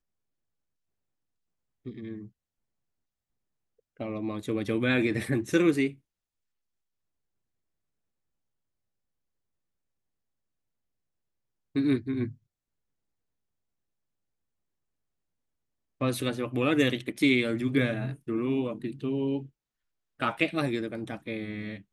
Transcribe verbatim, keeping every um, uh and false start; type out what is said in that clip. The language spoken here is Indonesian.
Mm-mm. Kalau mau coba-coba gitu kan seru sih. Mm-mm, mm-mm. Kalau suka sepak bola dari kecil juga. Dulu waktu itu kakek lah gitu kan, kakek